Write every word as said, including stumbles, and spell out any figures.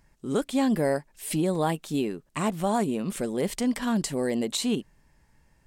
Look younger, feel like you. Add volume for lift and contour in the cheek.